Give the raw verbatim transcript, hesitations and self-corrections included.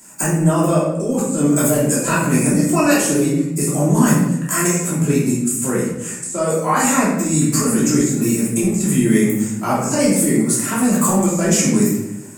Another awesome event that's happening, and this one actually is online and it's completely free. So I had the privilege recently of interviewing, uh, say interviewing, was having a conversation with